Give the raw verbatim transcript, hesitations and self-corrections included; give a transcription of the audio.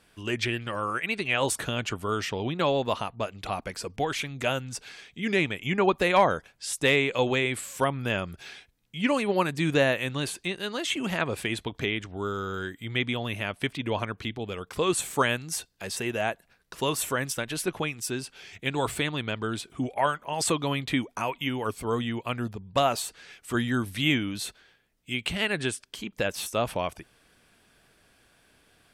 religion or anything else controversial. We know all the hot button topics, abortion, guns, you name it. You know what they are. Stay away from them. You don't even want to do that unless unless you have a Facebook page where you maybe only have fifty to one hundred people that are close friends. I say that. Close friends, not just acquaintances, and or family members who aren't also going to out you or throw you under the bus for your views. You kind of just keep that stuff off the